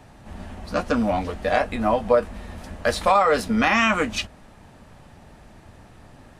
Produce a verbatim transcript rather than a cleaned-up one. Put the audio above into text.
There's nothing wrong with that, you know, but as far as marriage,